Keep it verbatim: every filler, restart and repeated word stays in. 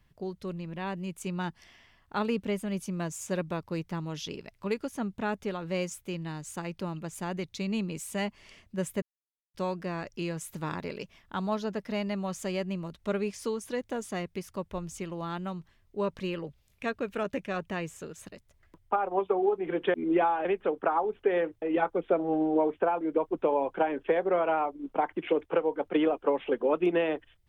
kulturnim radnicima, ali i predstavnicima Srba koji tamo žive. Koliko sam pratila vesti na sajtu ambasade, čini mi se da ste toga i ostvarili. A možda da krenemo sa jednim od prvih susreta sa episkopom Siluanom u aprilu. Kako je protekao taj susret? Par možda uvodnih rečenica. Ja, Rica, u pravu ste. Iako sam u Australiju doputovao krajem februara, praktično od prvog aprila prošle godine,